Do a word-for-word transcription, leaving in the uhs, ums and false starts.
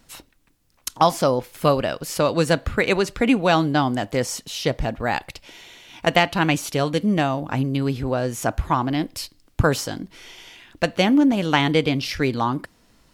also photos. So it was a pre- it was pretty well known that this ship had wrecked. At that time, I still didn't know. I knew he was a prominent person. But then when they landed in Sri Lanka,